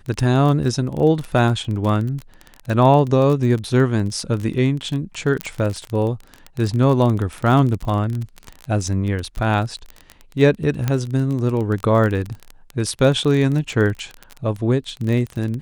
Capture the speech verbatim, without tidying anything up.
The town is an old-fashioned one, and although the observance of the ancient church festival is no longer frowned upon, as in years past, yet it has been little regarded, especially in the church of which Nathan